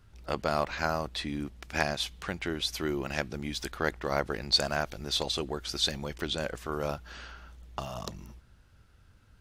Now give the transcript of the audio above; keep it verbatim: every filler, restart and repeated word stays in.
about how to pass printers through and have them use the correct driver in XenApp, and this also works the same way for Zen, for uh, um,